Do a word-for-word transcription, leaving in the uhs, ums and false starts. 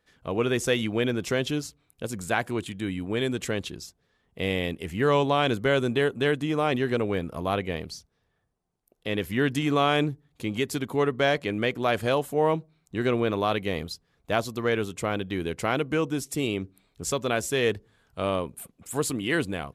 Uh, what do they say? You win in the trenches. That's exactly what you do. You win in the trenches. And if your O-line is better than their, their D-line, you're going to win a lot of games. And if your D-line can get to the quarterback and make life hell for them, you're going to win a lot of games. That's what the Raiders are trying to do. They're trying to build this team. It's something I said uh, for some years now.